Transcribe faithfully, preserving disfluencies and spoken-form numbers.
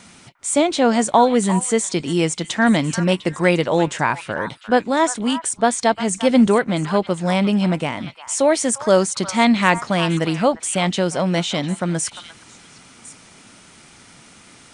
Sancho has always insisted he is determined to make the great at Old Trafford, but last week's bust-up has given Dortmund hope of landing him again. Sources close to Ten Hag claim that he hoped Sancho's omission from the squad